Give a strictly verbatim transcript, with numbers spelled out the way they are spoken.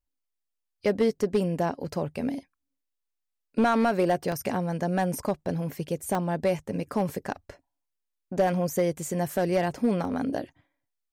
Jag byter binda och torkar mig. Mamma vill att jag ska använda menskoppen hon fick i ett samarbete med Comfy Cup. Den hon säger till sina följare att hon använder.